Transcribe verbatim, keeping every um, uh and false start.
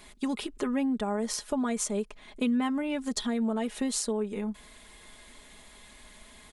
You will keep the ring, Doris, for my sake, in memory of the time when I first saw you.